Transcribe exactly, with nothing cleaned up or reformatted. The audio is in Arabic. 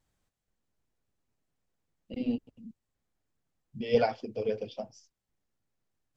مم. بيلعب في الدوريات الخمس.